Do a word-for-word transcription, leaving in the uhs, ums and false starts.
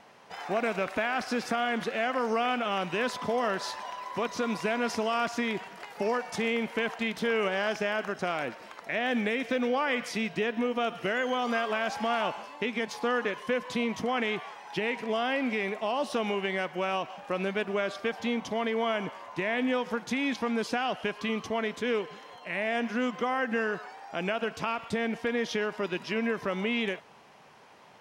One of the fastest times ever run on this course. Futsum Zenit fourteen fifty-two as advertised. And Nathan Weitz, he did move up very well in that last mile. He gets third at fifteen twenty. Jake Leinging also moving up well from the Midwest, fifteen twenty-one. Daniel Fertiz from the South, fifteen twenty-two. Andrew Gardner, another top ten finish here for the junior from Meade.